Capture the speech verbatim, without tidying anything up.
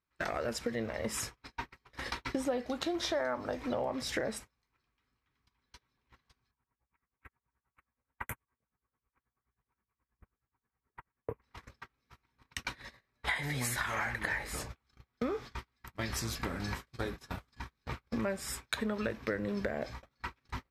Oh, that's pretty nice. He's like, we can share. I'm like, no, I'm stressed. Life is hard, guys. Hmm? Mine's just burning right now. Mine's kind of like burning bad.